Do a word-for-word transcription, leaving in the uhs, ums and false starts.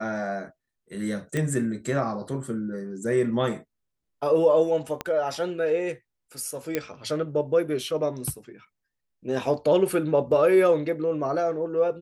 آه اللي هي بتنزل كده على طول في ال- زي الميه. هو هو مفكر عشان ايه في الصفيحة، عشان الباباي بيشربها من الصفيحة، نحطها له في المطبقية ونجيب له المعلقة ونقول له يا ابني